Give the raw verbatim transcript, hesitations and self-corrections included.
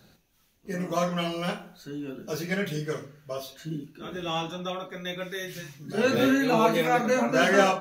ਇਹਨੂੰ ਗਾਹਕ ਬਣਾ ਲੈਣਾ। ਸਹੀ ਗੱਲ ਅਸੀਂ ਕਹਿੰਦੇ ਠੀਕ ਆ ਬਸ ਠੀਕ ਆ। ਲਾਲਚੰਦ ਹੁਣ ਕਿੰਨੇ ਘੰਟੇ ਇੱਥੇ ਲਾਲਚ ਕਰਦੇ ਹੁੰਦੇ